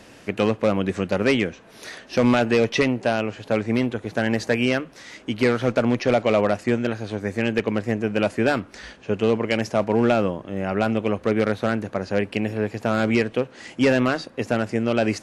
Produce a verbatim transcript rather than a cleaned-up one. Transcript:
que todos podamos disfrutar de ellos. Son más de ochenta los establecimientos que están en esta guía y quiero resaltar mucho la colaboración de las asociaciones de comerciantes de la ciudad, sobre todo porque han estado por un lado eh, hablando con los propios restaurantes para saber quiénes son los que estaban abiertos y además están haciendo la distribución